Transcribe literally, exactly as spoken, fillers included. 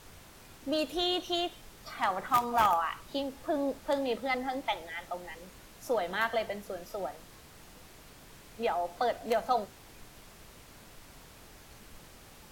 มีที่ที่แถวทองหล่ออ่ะที่เพิ่งเพิ่งมีเพื่อนเพิ่งแต่งงานตรงนั้นสวยมากเลยเป็นสวนสวนเดี๋ยวเปิดเดี๋ยวส่ง